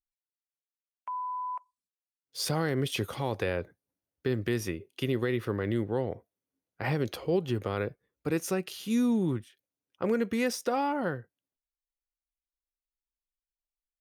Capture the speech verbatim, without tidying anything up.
Sorry I missed your call, Dad. Been busy getting ready for my new role. I haven't told you about it, but it's like huge. I'm gonna be a star.